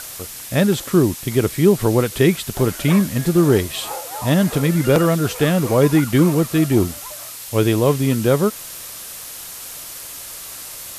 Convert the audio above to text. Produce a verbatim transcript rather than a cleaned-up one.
and his crew to get a feel for what it takes to put a team into the race, and to maybe better understand why they do what they do, why they love the endeavor,